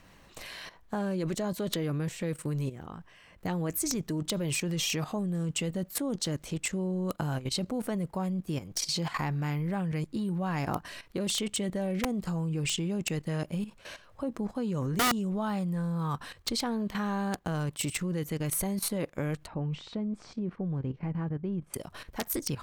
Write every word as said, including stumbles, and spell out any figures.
呃，也不知道作者有没有说服你哦。但我自己读这本书的时候呢，觉得作者提出呃有些部分的观点，其实还蛮让人意外哦。有时觉得认同，有时又觉得诶会不会有例外呢？哦，就像他呃举出的这个三岁儿童生气父母离开他的例子哦，他自己